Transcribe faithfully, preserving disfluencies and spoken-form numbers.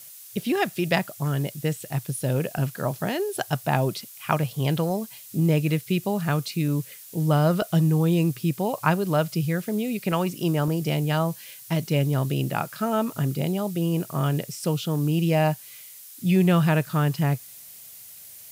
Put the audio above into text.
If you have feedback on this episode of Girlfriends about how to handle negative people, how to love annoying people, I would love to hear from you. You can always email me, Danielle at danielle bean dot com. I'm Danielle Bean on social media. You know how to contact